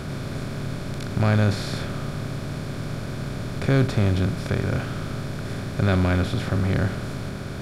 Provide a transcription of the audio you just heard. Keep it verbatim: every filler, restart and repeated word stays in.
minus cotangent theta. And that minus was from here.